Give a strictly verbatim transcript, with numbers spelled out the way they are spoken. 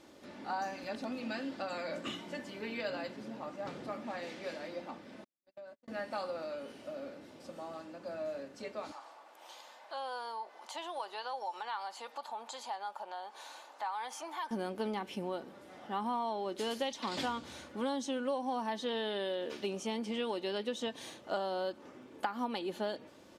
呃，亚琼，你们呃这几个月来就是好像状态越来越好，呃，现在到了呃什么那个阶段啊？呃，其实我觉得我们两个其实不同之前呢，可能两个人心态可能更加平稳。然后我觉得在场上，无论是落后还是领先，其实我觉得就是呃打好每一分。